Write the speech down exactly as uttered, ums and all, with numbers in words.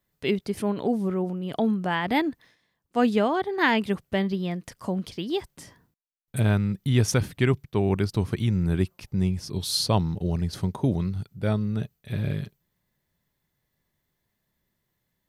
utifrån oron i omvärlden. Vad gör den här gruppen rent konkret? En I S F-grupp då, det står för inriktnings- och samordningsfunktion. Den eh,